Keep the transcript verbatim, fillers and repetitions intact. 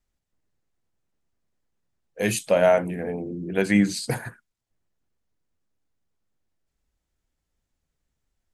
قشطة يعني, يعني لذيذ.